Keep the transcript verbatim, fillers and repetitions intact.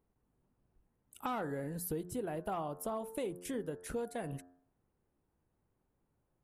二人随即来到遭废置的车站中。